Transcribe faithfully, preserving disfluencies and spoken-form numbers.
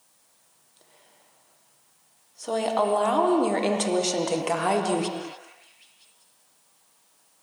So allowing your intuition to guide you